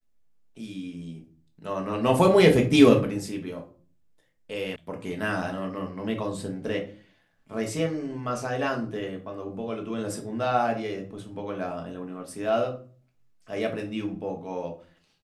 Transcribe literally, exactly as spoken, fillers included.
Y no, no, no fue muy efectivo en principio, porque nada, no, no, no me concentré. Recién más adelante, cuando un poco lo tuve en la secundaria y después un poco en la, en la universidad, ahí aprendí un poco.